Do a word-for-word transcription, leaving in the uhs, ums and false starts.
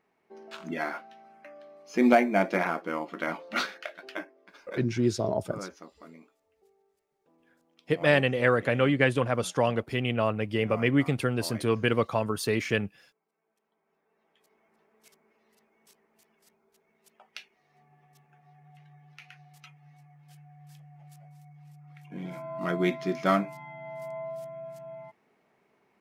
Yeah. Seemed like not to happen over there. Injuries on offense. Oh, that's so funny. Hitman and Eric, I know you guys don't have a strong opinion on the game, but maybe we can turn this into a bit of a conversation. My wait is done.